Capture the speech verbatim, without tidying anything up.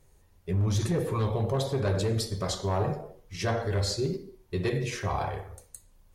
Le musiche furono composte da James Di Pasquale, Jacques Grassi e David Shire.